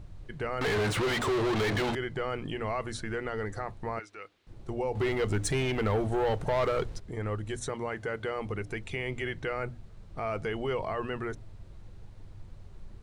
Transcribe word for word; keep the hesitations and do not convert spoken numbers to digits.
get done, and it's really cool when they do get it done. You know, obviously they're not going to compromise the, the well-being of the team and the overall product, you know, to get something like that done. But if they can get it done, uh, they will. I remember the